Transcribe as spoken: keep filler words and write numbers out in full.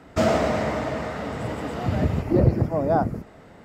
Iya, this is small, yeah.